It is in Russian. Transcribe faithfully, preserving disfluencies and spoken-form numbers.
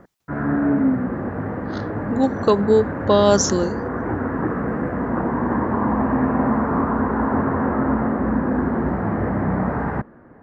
Губка Боб пазлы.